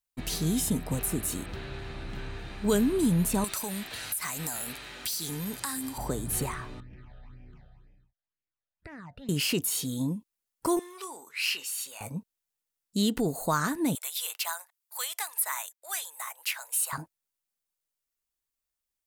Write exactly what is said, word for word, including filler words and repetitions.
提醒过自己，文明交通才能平安回家。大地是情，公路是弦，一部华美的乐章回荡在渭南城乡。